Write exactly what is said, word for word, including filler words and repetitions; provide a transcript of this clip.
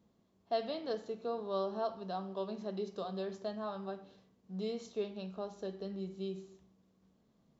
having the sequel will help with the ongoing studies to understand how and why this strain can cause certain disease